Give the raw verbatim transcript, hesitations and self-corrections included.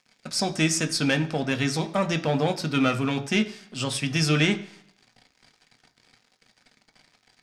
absenté cette semaine pour des raisons indépendantes de ma volonté. J'en suis désolé.